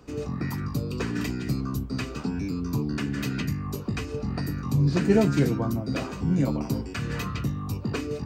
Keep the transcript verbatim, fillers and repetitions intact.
なんで寺内がよんばんなんだ。意味わからん。